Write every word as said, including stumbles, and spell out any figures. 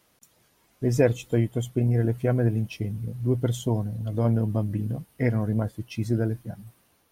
L'esercito aiutò a spegnere le fiamme dell'incendio; due persone, una donna e un bambino, erano rimasti uccisi dalle fiamme.